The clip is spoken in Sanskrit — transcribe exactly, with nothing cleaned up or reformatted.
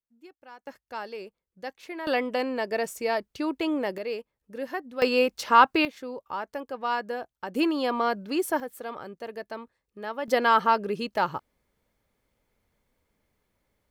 अद्य प्रातःकाले दक्षिणलण्डन् नगरस्य ट्यूटिङ्ग् नगरे गृहद्वये छापेषु आतङ्कवाद अधिनियम द्विसहस्रं अन्तर्गतं नव जनाः गृहीताः।